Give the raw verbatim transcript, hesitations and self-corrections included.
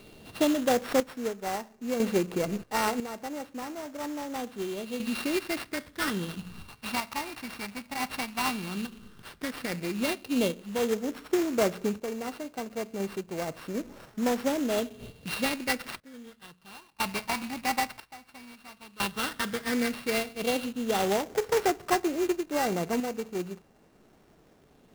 Chcemy dać socjowę językiem. A natomiast mamy ogromną nadzieję, że dzisiejsze spotkanie zakończy się wypracowaniem sposobu, jak my w województwie lubelskim, w tej naszej konkretnej sytuacji, możemy zadbać wspólnie o to, aby odbudować kształcenie zawodowe, aby ono się rozwijało ku pożytkowi indywidualnego młodych ludzi.